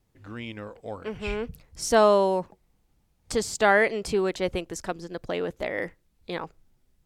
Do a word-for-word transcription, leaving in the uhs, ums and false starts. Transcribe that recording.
green or orange. Mm-hmm. So to start, and to which I think this comes into play with their, you know,